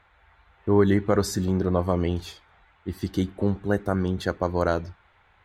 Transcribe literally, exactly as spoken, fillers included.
Eu olhei para o cilindro novamente e fiquei completamente apavorado.